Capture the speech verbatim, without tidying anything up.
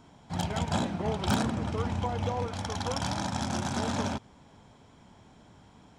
Challenge Golden for thirty-five dollars per person.